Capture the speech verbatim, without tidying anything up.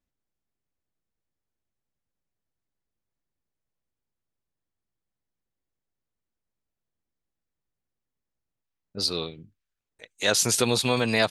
Also, erstens, da muss man mal Nerven